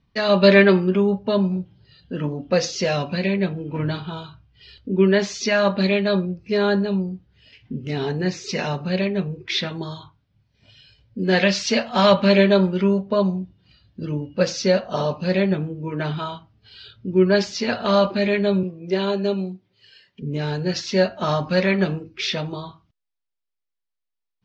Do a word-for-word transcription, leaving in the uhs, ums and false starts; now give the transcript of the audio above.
आभरणं रूपं रूपस्याभरणं गुणः गुणस्याभरणं ज्ञानं ज्ञानस्याभरणं क्षमा। नरस्य आभरणं रूपं रूपस्य आभरणं गुणः गुणस्य आभरणं ज्ञानं ज्ञानस्य आभरणं क्षमा।